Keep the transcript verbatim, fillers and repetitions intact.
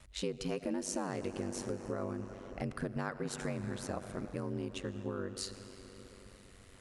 She had taken a side against Luke Rowan and could not restrain herself from ill-natured words.